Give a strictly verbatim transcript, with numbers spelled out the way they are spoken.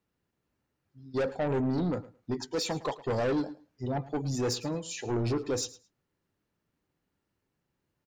Il y apprend le mime, l'expression corporelle et l'improvisation sur le jeu classique.